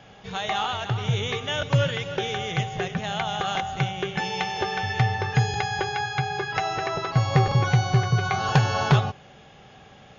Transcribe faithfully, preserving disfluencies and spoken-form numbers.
हयाती न बुरकी सख्यासी